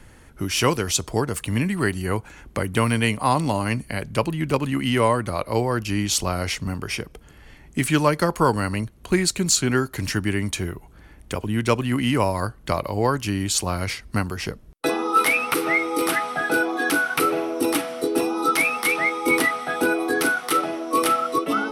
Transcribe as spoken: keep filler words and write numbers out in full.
who show their support of community radio by donating online at w w e r dot org slash membership. If you like our programming, please consider contributing to w w e r dot org slash membership.